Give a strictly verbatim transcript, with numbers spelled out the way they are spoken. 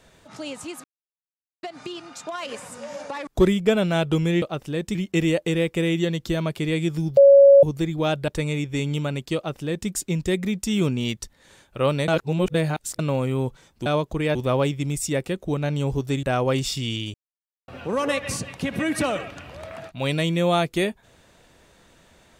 Please, he's been beaten twice by Kuringana na ndumiriro Athletic iria irekereirio ni kiama kiria githuthu uthiri wa datengeri thi ngima nikio Athletics Integrity Unit Rone gumudeha sanoyo thutha kuria thutha wa ithimi ciake kuonania uhuthiri dawa ici Ronix Kipruto mwena-ini wake